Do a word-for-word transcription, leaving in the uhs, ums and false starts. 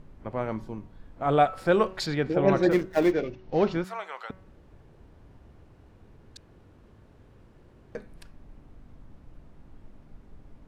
Να πάνε να γαμηθούν. Αλλά θέλω, ξέρεις γιατί θέλω να ξέρω. Όχι, δεν θέλω να γίνω κάτι.